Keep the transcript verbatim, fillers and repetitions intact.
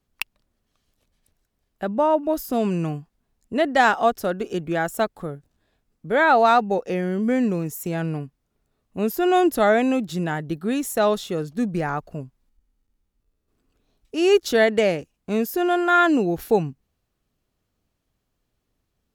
Ɛbɛwo bosom no, ne da a ɔtɔ do aduasa kron, bere a wɔabɔ awuremmere nnonsia no, nsu no ntɔre no gyina degree Celsius dubaako. Eyi kyerɛ dɛ nsu no nan no wɔ fam.